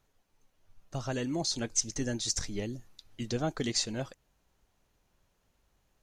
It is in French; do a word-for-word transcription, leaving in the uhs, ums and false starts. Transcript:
Parallèlement à son activité d'industriel, il devint collectionneur.